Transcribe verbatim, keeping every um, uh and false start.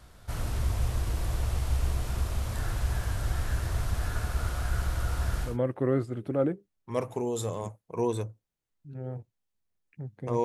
ده ماركو رويز اللي بتقول عليه؟ ماركو روزا، اه روزا. اه. اوكي. هو